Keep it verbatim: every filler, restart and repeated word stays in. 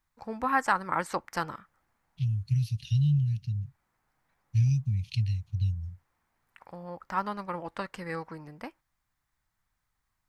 공부하지 않으면 알 수 없잖아. 어, 그래서 단어는 일단 외우고 있긴 해, 그 다음에. 어, 단어는 그럼 어떻게 외우고 있는데?